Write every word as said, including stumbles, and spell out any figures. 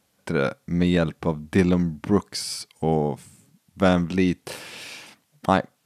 med hjälp av Dylan Brooks och Van Vliet. Nej,